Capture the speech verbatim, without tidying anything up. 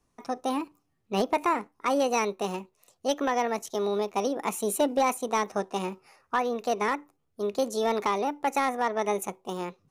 होते हैं? नहीं पता? आइए जानते हैं। एक मगरमच्छ के मुंह में करीब अस्सी से बयासी दांत होते हैं और इनके दांत इनके जीवन काल में पचास बार बदल सकते हैं।